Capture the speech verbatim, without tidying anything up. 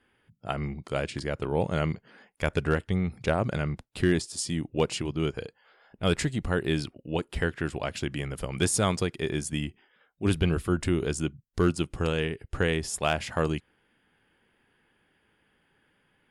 I'm glad she's got the role and I'm got the directing job, and I'm curious to see what she will do with it. Now, the tricky part is what characters will actually be in the film. This sounds like it is the what has been referred to as the Birds of Prey, prey slash Harley.